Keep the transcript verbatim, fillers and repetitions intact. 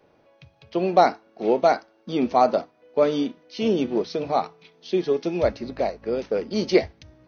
中办、国办印发的关于进一步深化税收征管体制改革的意见，